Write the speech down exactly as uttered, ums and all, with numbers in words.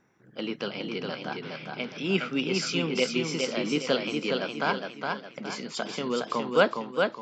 a little endian data. And if we assume that this is a little endian data, this instruction will convert convert